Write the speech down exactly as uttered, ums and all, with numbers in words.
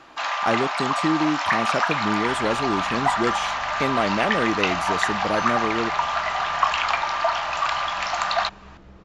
I looked into the concept of New Year's resolutions, which in my memory they existed, but I've never really...